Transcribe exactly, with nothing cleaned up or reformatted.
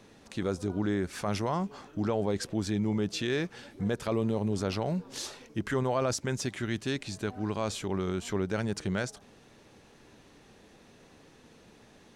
qui va se dérouler fin juin, où là on va exposer nos métiers, mettre à l'honneur nos agents. Et puis on aura la semaine sécurité qui se déroulera sur le, sur le dernier trimestre.